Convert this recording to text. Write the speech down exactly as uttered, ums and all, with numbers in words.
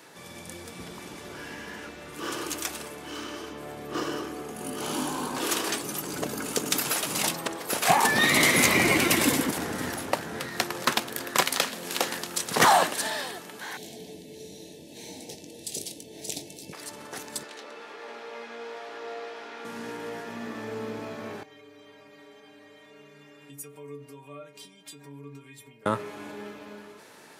I co, powrót do walki, czy powrót do Wiedźmina?